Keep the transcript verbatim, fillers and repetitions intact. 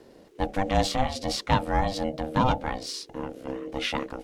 the producers, discoverers, and developers of uh, the Shackle.